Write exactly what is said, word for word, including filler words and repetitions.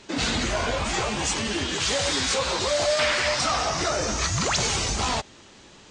The undisputed champions of the world, Top Gun.